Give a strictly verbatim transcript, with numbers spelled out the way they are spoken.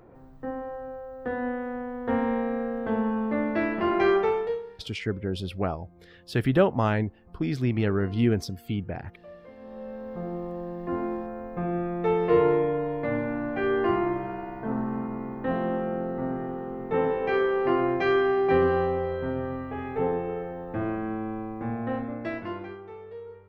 Distributors as well. So if you don't mind, please leave me a review and some feedback.